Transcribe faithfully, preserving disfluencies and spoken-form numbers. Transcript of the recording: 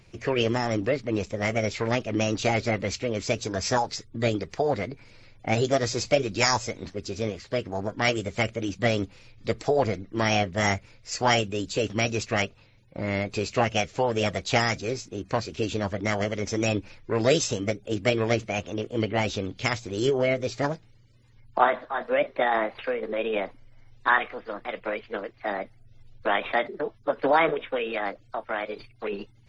A Courier Mail in Brisbane yesterday that a Sri Lankan man charged over a string of sexual assaults being deported. Uh, he got a suspended jail sentence, which is inexplicable, but maybe the fact that he's being deported may have uh, swayed the Chief Magistrate uh, to strike out four of the other charges. The prosecution offered no evidence and then release him, but he's been released back in immigration custody. Are you aware of this fella? I, I've read uh, through the media articles and I've had a briefing of it, uh, Ray. So, look, the way in which we uh, operate is we